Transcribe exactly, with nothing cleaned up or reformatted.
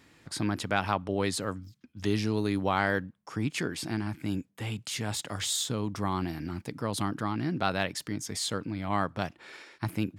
so much about how boys are visually wired creatures, and I think they just are so drawn in. Not that girls aren't drawn in by that experience, they certainly are, but I think